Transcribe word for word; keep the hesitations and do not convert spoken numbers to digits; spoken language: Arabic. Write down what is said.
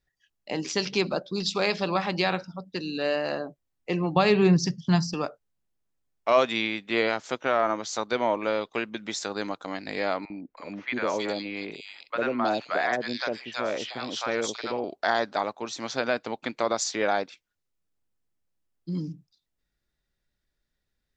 السلك يبقى طويل شويه، فالواحد يعرف يحط ال- الموبايل ويمسكه في نفس الوقت. اه دي دي فكرة انا بستخدمها والله، كل البيت بيستخدمها كمان، هي م- مفيدة اوي يعني. بدل ما تبقى قاعد انت الفيشة الشاحن قصير وكده وقاعد على كرسي مثلا، لا انت ممكن تقعد على السرير عادي. مم.